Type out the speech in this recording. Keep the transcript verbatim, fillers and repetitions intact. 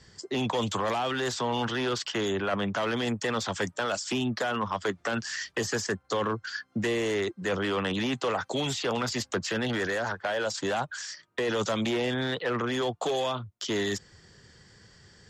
incontrolables, son ríos que lamentablemente nos afectan las fincas, nos afectan ese sector de, de Río Negrito, La Cuncia, unas inspecciones y veredas acá de la ciudad, pero también el río Coa, que es